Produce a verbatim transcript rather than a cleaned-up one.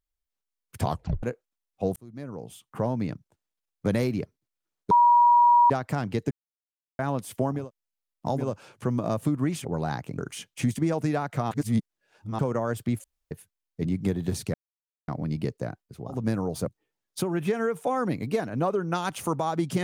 We've talked about it. Whole food minerals, chromium, vanadium. Dot com. Get the balanced formula, formula from uh, Food Research we're lacking. choose to be healthy dot com. Code R S B five, and you can get a discount when you get that as well. The minerals. So regenerative farming, again, another notch for Bobby Kemp.